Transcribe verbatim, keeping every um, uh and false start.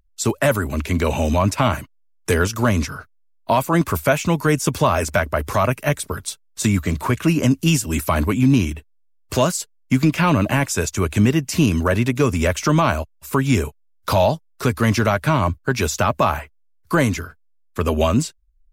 so everyone can go home on time. There's Grainger, offering professional-grade supplies backed by product experts so you can quickly and easily find what you need. Plus, you can count on access to a committed team ready to go the extra mile for you. Call, click Grainger dot com, or just stop by. Grainger, for the ones